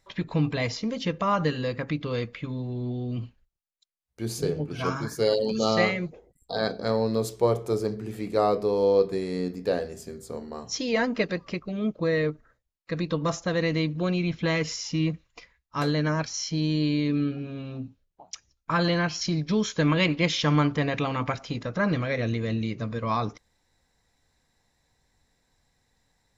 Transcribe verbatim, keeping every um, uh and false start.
più complessi. Invece padel, capito, è più Più semplice, più ora, se è più una, semplice. è, è uno sport semplificato di, di tennis, insomma. Sì, anche perché comunque, capito, basta avere dei buoni riflessi, allenarsi, mh, allenarsi il giusto e magari riesci a mantenerla una partita, tranne magari a livelli davvero alti.